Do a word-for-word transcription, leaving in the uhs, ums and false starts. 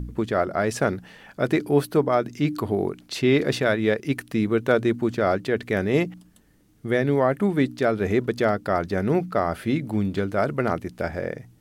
ਭੂਚਾਲ ਆਏ ਸਨ ਅਤੇ ਉਸ ਤੋਂ ਬਾਅਦ ਇੱਕ ਹੋਰ ਛੇ ਅਸ਼ਾਰੀਆ ਇੱਕ ਤੀਬਰਤਾ ਦੇ ਭੂਚਾਲ ਝਟਕਿਆਂ ਨੇ ਵੈਨੂਆਟੂ ਵਿੱਚ ਚੱਲ ਰਹੇ ਬਚਾਅ ਕਾਰਜਾਂ ਨੂੰ ਕਾਫੀ ਗੁੰਝਲਦਾਰ ਬਣਾ ਦਿੱਤਾ ਹੈ।